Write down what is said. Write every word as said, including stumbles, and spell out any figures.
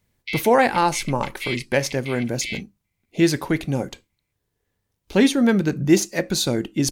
Before I ask Mike for his best ever investment, here's a quick note. Please remember that this episode is